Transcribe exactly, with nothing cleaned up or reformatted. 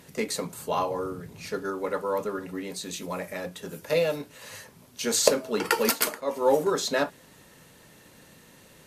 Take some flour and sugar, whatever other ingredients you want to add to the pan. Just simply place the cover over, snap.